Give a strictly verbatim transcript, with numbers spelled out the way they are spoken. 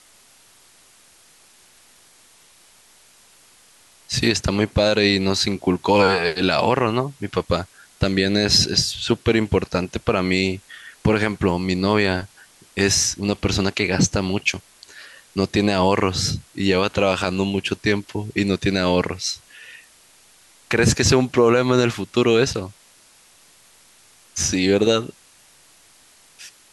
Sí, está muy padre y nos inculcó eh, el ahorro, ¿no? Mi papá también es es súper importante para mí. Por ejemplo, mi novia es una persona que gasta mucho, no tiene ahorros y lleva trabajando mucho tiempo y no tiene ahorros. ¿Crees que sea un problema en el futuro eso? Sí, ¿verdad?